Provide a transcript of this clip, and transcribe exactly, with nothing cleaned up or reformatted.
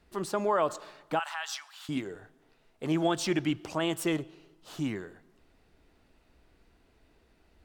from somewhere else. God has you here, and he wants you to be planted here.